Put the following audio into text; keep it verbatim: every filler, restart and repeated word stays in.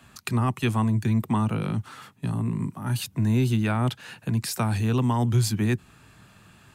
knaapje van, ik denk maar uh, ja, acht, negen jaar. En ik sta helemaal bezweet.